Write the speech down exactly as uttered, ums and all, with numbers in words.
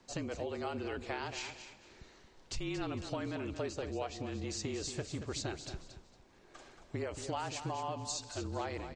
but holding on to their cash. Teen unemployment in a place like Washington, D C is fifty percent. We have flash mobs and rioting.